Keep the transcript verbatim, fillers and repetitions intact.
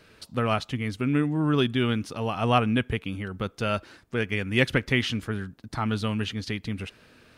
their last two games. But I mean, we're really doing a lot, a lot of nitpicking here. But, uh, but again, the expectation for Tom Izzo and Michigan State teams are